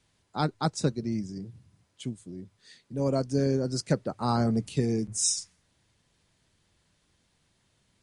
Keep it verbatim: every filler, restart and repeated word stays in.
I, I took it easy, truthfully. You know what I did? I just kept an eye on the kids.